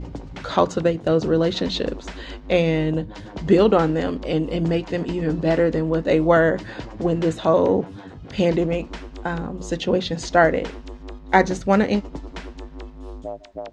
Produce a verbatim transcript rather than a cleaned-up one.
cultivate those relationships and build on them and, and make them even better than what they were when this whole pandemic um, situation started. I just want to